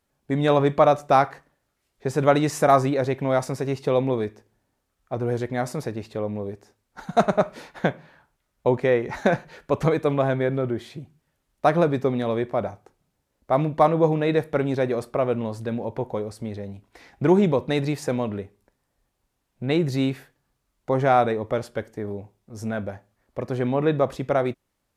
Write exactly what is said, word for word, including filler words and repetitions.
by mělo vypadat tak, že se dva lidi srazí a řeknou, já jsem se tě chtěl omluvit. A druhý řekne, já jsem se tě chtěl omluvit. OK, potom je to mnohem jednodušší. Takhle by to mělo vypadat. Pánu, Pánu Bohu nejde v první řadě o spravedlnost, jde mu o pokoj, o smíření. Druhý bod, nejdřív se modli. Nejdřív požádej o perspektivu z nebe, protože modlitba připraví